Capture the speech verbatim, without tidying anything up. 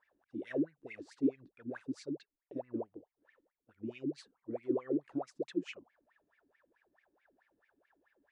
The end they esteemed beneficent and noble, the means regular and constitutional.